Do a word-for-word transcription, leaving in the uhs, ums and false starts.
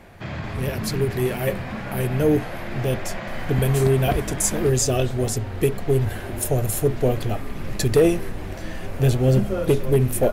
Yeah, absolutely. I I know that the Man United result was a big win for the football club. Today, this was a big win for